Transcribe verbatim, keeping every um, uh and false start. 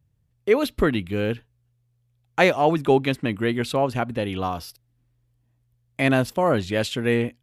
It was pretty good. I always go against McGregor, so I was happy that he lost. And as far as yesterday,